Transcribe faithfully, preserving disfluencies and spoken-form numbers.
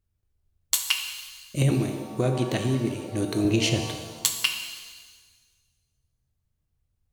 Emwe wagitaho ibiri notunga ishatu.